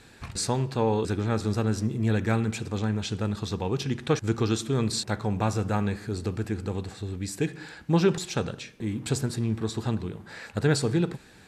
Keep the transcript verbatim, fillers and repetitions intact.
Są to zagrożenia związane z nielegalnym przetwarzaniem naszych danych osobowych, czyli ktoś, wykorzystując taką bazę danych zdobytych dowodów osobistych, może ją sprzedać i przestępcy nimi po prostu handlują. Natomiast o wiele